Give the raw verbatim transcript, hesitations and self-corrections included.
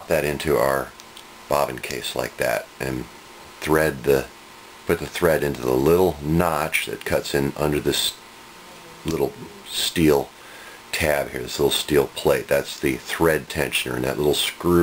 that into our bobbin case like that, and thread the put the thread into the little notch that cuts in under this little steel tab here, this little steel plate. That's the thread tensioner, and that little screw